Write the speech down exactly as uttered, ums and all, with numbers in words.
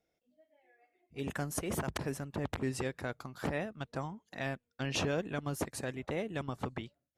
Il consiste à présenter plusieurs cas concrets mettant en jeu l'homosexualité et l'homophobie.